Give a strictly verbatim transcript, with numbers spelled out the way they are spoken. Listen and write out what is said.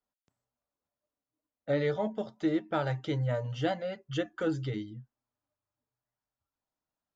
Elle est remportée par la Kényane Janet Jepkosgei.